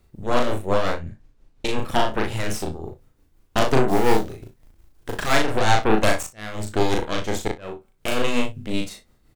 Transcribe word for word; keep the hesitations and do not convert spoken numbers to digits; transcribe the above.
one of one, incomprehensible, otherworldly, the kind of rapper that sounds good on just about any beat